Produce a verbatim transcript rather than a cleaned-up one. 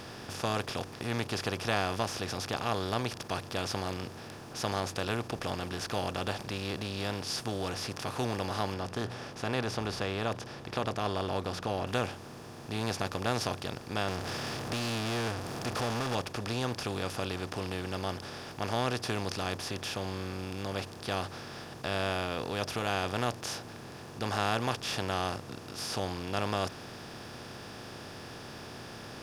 för Klopp? Hur mycket ska det krävas? Liksom, ska alla mittbackar som han, som han ställer upp på planen bli skadade? Det, det är en svår situation de har hamnat i. Sen är det som du säger att det är klart att alla lag har skador. Det är ingen snack om den saken. Men det, är ju, det kommer vara ett problem tror jag för Liverpool nu när man, man har en retur mot Leipzig om någon vecka. Eh, och jag tror även att de här matcherna som när de möter